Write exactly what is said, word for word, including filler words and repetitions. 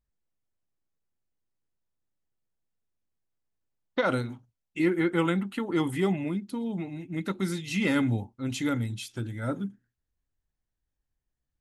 Cara, eu, eu, eu lembro que eu, eu via muito, muita coisa de emo antigamente, tá ligado?